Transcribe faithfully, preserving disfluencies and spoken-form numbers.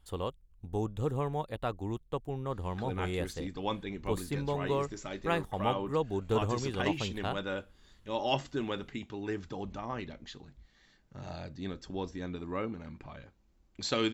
অঞ্চলত বৌদ্ধ ধৰ্ম এটা গুৰুত্বপূৰ্ণ ধৰ্ম হৈ আছে। পশ্চিম বংগৰ প্ৰায় সমগ্ৰ বৌদ্ধধৰ্মী জনসংখ্যা often whether people lived or died actually uh, you know towards the end of the Roman Empire. So